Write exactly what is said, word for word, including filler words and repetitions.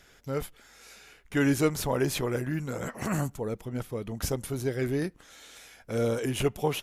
neuf que les hommes sont allés sur la Lune pour la première fois. Donc ça me faisait rêver. Euh, et je, proche,